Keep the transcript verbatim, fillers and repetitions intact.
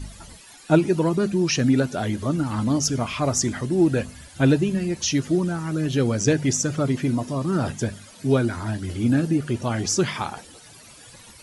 الإضرابات شملت أيضا عناصر حرس الحدود الذين يكشفون على جوازات السفر في المطارات والعاملين بقطاع الصحة.